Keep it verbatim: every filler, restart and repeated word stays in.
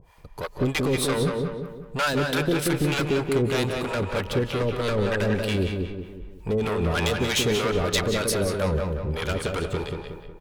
ఇంటి కోసం నా ఎలక్ట్రికల్ ఫిట్టింగ్లకు కేటాయించుకున్న బడ్జెట్ లోపల ఉండడానికి నేను నాణ్యత విషయంలో రాజీ పడాల్సి ఉండడం నిరాశపడుతుంది.